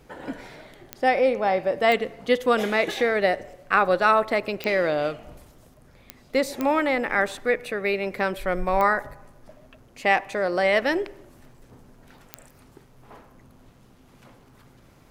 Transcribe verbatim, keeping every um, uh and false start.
So anyway, but they just wanted to make sure that I was all taken care of. This morning, our scripture reading comes from Mark chapter eleven.